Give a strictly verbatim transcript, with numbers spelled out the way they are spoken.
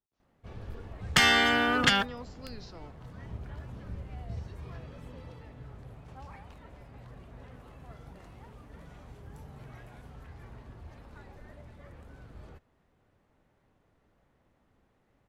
Не услышал.